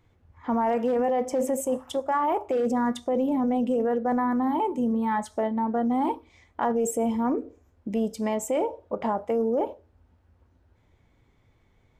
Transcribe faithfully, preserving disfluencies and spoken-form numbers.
हमारा घेवर अच्छे से सिक चुका है। तेज आंच पर ही हमें घेवर बनाना है, धीमी आंच पर ना बनाए। अब इसे हम बीच में से उठाते हुए